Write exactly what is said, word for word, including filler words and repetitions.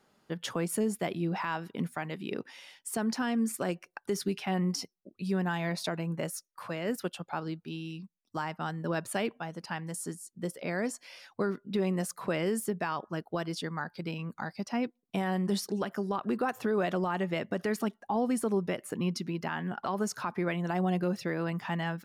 of choices that you have in front of you. Sometimes, like this weekend, you and I are starting this quiz, which will probably be live on the website by the time this is this airs. We're doing this quiz about like, what is your marketing archetype? And there's like a lot, we got through it, a lot of it, but there's like all these little bits that need to be done, all this copywriting that I want to go through and kind of